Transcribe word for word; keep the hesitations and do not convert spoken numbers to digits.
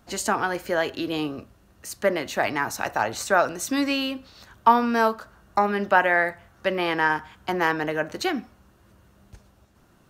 just don't really feel like eating spinach right now, so I thought I'd just throw it in the smoothie. Almond milk, almond butter, banana, and then I'm gonna go to the gym.